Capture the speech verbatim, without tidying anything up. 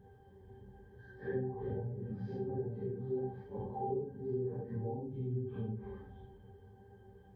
Поход и Ютуб.